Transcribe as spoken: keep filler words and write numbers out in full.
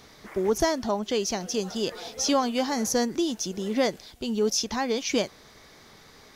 不赞同这项建议，希望约翰森立即离任，并由其他人选。